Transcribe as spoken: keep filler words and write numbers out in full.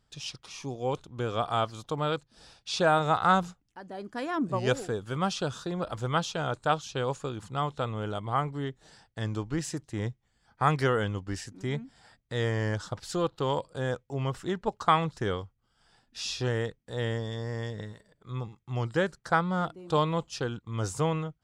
שקשורות ברעב. זאת אומרת שהרעב עדיין קיים, ברור. יפה. ומה שהכי, ומה שהאתר שאופר הפנה אותנו אליו, Hungry and Obesity, Hunger and Obesity, mm-hmm. uh, חפשו אותו, uh, הוא מפעיל פה קאונטר, שמודד uh, כמה מדהים. טונות של מזון